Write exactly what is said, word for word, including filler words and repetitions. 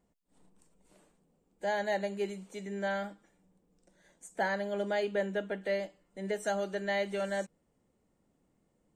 താൻ അലങ്കരിച്ചിരുന്ന സ്ഥാനങ്ങളുമായി ബന്ധപ്പെട്ട് നിന്റെ സഹോദരനായ ജോനാഥാൻ